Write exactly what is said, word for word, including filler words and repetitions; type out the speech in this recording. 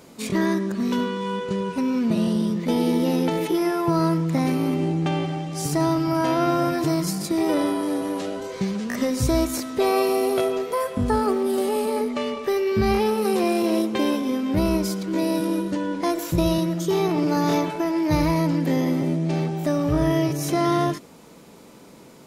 Chocolate, and maybe if you want them, some roses too. Cause it's been a long year, but maybe you missed me. I think you might remember the words of